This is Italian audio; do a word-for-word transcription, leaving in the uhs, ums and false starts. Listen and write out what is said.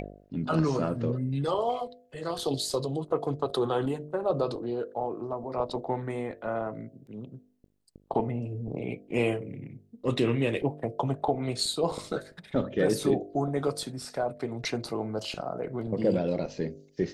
in Allora, passato? no, però sono stato molto a contatto con la clientela dato che ho lavorato come, ehm, come, ehm, oddio, non mi viene, ok, come commesso Ok, sì. presso un negozio di scarpe in un centro commerciale, Ok, beh, quindi allora sì, sì,